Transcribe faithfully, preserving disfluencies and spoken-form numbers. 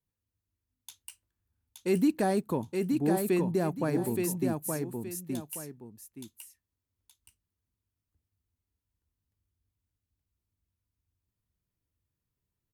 Edikaiko bụ ofe ndị Akwa Ibom steeti.